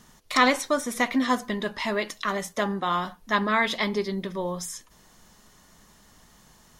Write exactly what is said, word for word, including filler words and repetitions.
Callis was the second husband of poet Alice Dunbar; their marriage ended in divorce.